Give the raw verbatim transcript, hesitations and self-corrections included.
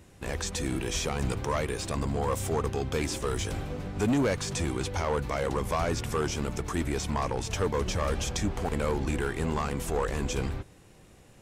X two to shine the brightest on the more affordable base version. The new X two is powered by a revised version of the previous model's turbocharged two point oh liter inline-four engine,